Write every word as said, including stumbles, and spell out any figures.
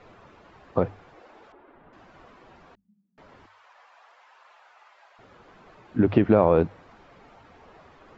はい。Le Kevlar, euh,